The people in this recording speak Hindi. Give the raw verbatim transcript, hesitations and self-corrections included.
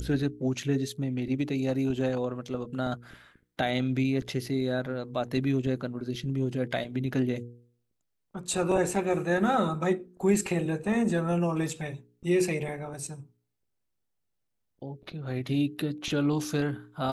दूसरे से पूछ ले जिसमें मेरी भी तैयारी हो जाए और मतलब अपना टाइम भी अच्छे से यार, बातें भी हो जाए, कन्वर्सेशन भी हो जाए, टाइम भी निकल जाए। अच्छा तो ऐसा करते हैं ना भाई, क्विज खेल लेते हैं जनरल नॉलेज पे। ये सही रहेगा वैसे। ओके भाई, ठीक है, चलो फिर। हाँ।